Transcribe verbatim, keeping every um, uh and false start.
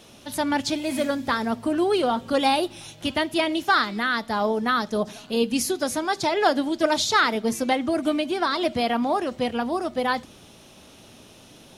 San Marcellese lontano, a colui o a colei che tanti anni fa, nata o nato e vissuto a San Marcello, ha dovuto lasciare questo bel borgo medievale per amore o per lavoro o per altri